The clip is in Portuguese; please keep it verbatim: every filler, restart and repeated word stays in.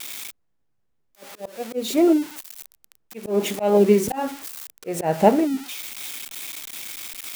da própria região, que vão te valorizar. Exatamente.